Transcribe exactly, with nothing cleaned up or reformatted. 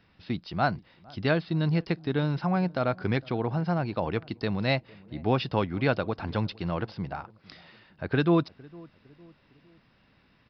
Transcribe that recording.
수 있지만 기대할 수 있는 혜택들은 상황에 따라 금액적으로 환산하기가 어렵기 때문에 무엇이 더 유리하다고 단정짓기는 어렵습니다. 그래도